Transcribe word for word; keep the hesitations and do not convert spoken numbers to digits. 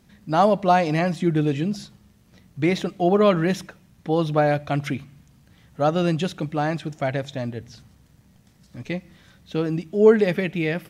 Now apply enhanced due diligence based on overall risk posed by a country, rather than just compliance with FATF standards. Okay? So in the old F A T F,